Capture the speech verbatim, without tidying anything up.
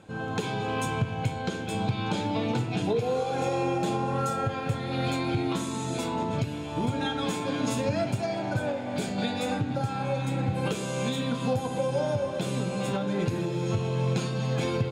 Una notte di settembre mi diventare il fuoco